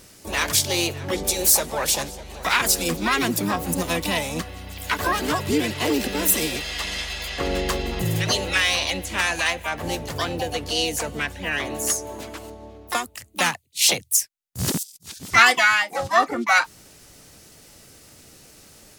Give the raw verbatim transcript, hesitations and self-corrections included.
Actually reduce abortion. But actually, if my mental health is not okay, I can't help you in any capacity. I mean, my entire life I've lived under the gaze of my parents. Fuck that shit. Hi guys, and welcome back